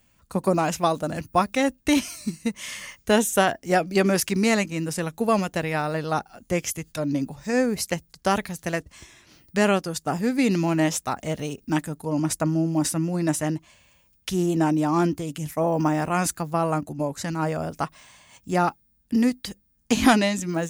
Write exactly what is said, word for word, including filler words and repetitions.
kokonaisvaltainen paketti tässä ja, ja myöskin mielenkiintoisilla kuvamateriaalilla tekstit on niin kuin höystetty. Tarkastelet verotusta hyvin monesta eri näkökulmasta, muun muassa Muinaisen Kiinan ja antiikin Rooma ja Ranskan vallankumouksen ajoilta. Ja nyt ihan ensimmäisenä